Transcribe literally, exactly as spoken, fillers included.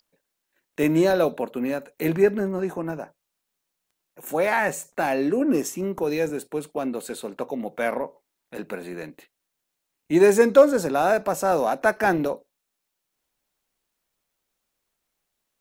tenía la oportunidad. El viernes no dijo nada. Fue hasta el lunes, cinco días después, cuando se soltó como perro el presidente. Y desde entonces se la ha pasado atacando